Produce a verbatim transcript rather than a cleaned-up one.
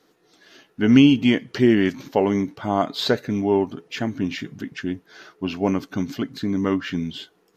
The immediate period following Part's second World Championship victory was one of conflicting emotions.